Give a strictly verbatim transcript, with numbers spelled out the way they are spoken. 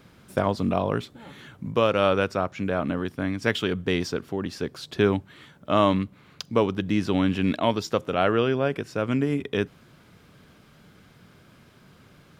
thousand dollars, but uh, that's optioned out and everything. It's actually a base at forty-six too, um, but with the diesel engine, all the stuff that I really like at seventy, it